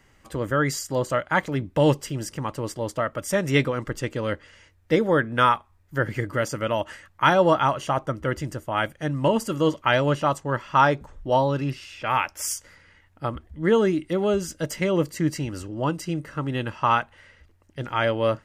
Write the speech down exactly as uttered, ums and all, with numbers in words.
to a very slow start. Actually, both teams came out to a slow start, but San Diego in particular, they were not very aggressive at all. Iowa outshot them thirteen to five, and most of those Iowa shots were high-quality shots. Um, really, it was a tale of two teams. One team coming in hot in Iowa,